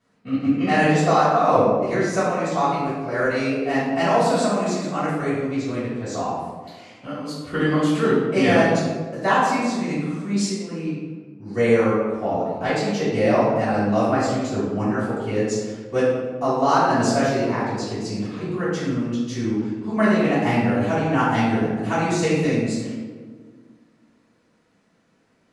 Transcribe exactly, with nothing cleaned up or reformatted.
And I just thought, oh, here's someone who's talking with clarity, and, and also someone who seems unafraid who he's going to piss off. That was pretty much true. And yeah. that seems to be an increasingly rare quality. I teach at Yale, and I love my students. They're wonderful kids, but a lot of them, especially the activist kids, seem hyper-attuned to whom are they going to anger, and how do you not anger them, and how do you say things